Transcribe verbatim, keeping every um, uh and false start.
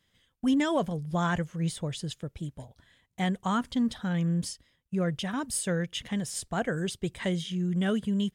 We know of a lot of resources for people, and oftentimes your job search kind of sputters because you know you need